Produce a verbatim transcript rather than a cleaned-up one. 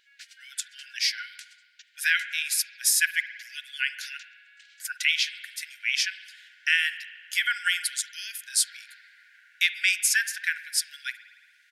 wrote on the show, without a specific bloodline confrontation continuation, and given Reigns was off this week, it made sense to kind of put someone like